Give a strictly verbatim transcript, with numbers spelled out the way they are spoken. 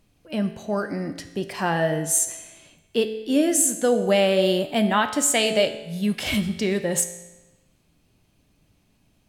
important because it is the way, and not to say that you can do this